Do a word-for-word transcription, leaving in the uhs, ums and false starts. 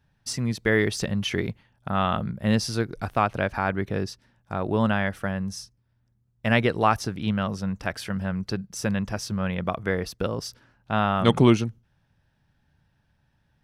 seeing these barriers to entry. Um, and this is a, a thought that I've had because uh, Will and I are friends, and I get lots of emails and texts from him to send in testimony about various bills. Um, no collusion.